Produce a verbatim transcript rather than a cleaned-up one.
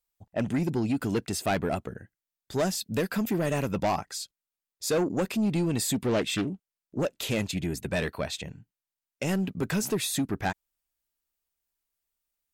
and breathable eucalyptus fiber upper. Plus, they're comfy right out of the box. So what can you do in a super light shoe? What can't you do is the better question. And because they're super packed,